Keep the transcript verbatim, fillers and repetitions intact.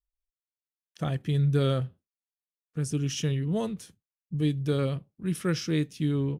type in the resolution you want. With the refresh rate, you